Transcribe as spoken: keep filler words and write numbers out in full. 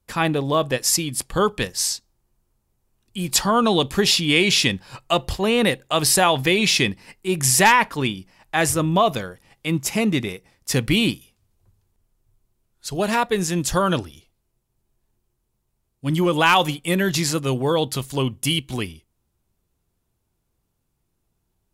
kind of love that seeds purpose, eternal appreciation, a planet of salvation, exactly as the mother intended it to be. So what happens internally when you allow the energies of the world to flow deeply